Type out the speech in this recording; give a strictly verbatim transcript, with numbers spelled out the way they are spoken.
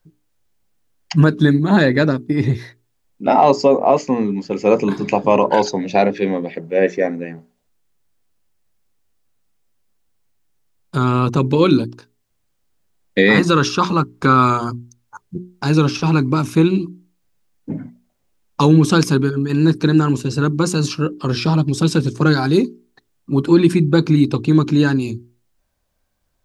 ما تلمها يا جدع في ايه؟ لا اصلا اصلا المسلسلات اللي بتطلع فيها رقاصه مش عارف ايه ما بحبهاش يعني دايما. آه طب بقول لك، عايز ايه؟ ارشح لك آه عايز ارشح لك بقى فيلم او مسلسل، بما اننا اتكلمنا عن المسلسلات بس عايز أشر- ارشح لك مسلسل تتفرج عليه وتقول لي فيدباك ليه، تقييمك ليه يعني ايه.